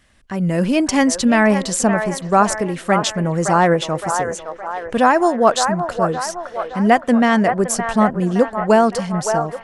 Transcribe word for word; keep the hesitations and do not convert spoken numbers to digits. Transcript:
I know he intends to marry her to some of his rascally Frenchmen or his Irish officers, but I will watch them close, and let the man that would supplant me look well to himself,